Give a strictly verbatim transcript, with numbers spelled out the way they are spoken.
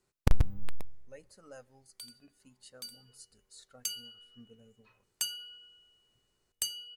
Later levels even feature monsters striking out from below the water.